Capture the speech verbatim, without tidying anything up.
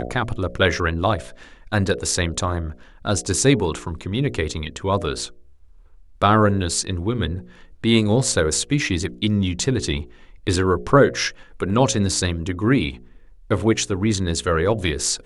a capital pleasure in life, and at the same time, as disabled from communicating it to others. Barrenness in women, being also a species of inutility, is a reproach, but not in the same degree, of which the reason is very obvious,